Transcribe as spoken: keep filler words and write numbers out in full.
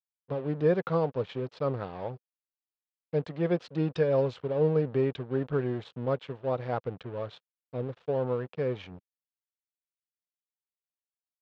but we did accomplish it somehow, and to give its details would only be to reproduce much of what happened to us on the former occasion.